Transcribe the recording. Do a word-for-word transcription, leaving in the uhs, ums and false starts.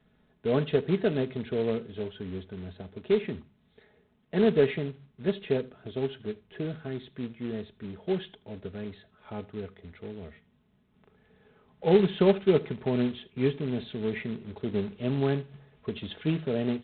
The on-chip Ethernet controller is also used in this application. In addition, this chip has also got two high-speed U S B host or device hardware controllers. All the software components used in this solution, including M Win, which is free for N X